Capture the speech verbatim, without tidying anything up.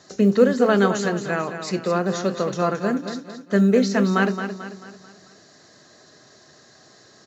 Les pintures de la nau central, situada sota els òrgans, també s'emmarquen